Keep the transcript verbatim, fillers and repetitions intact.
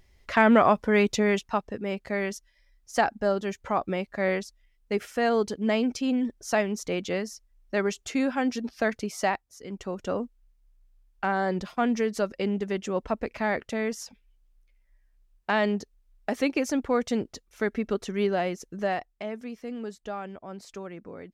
camera operators, puppet makers, set builders, prop makers. They filled nineteen sound stages. There was two hundred thirty sets in total and hundreds of individual puppet characters. And I think it's important for people to realise that everything was done on storyboard.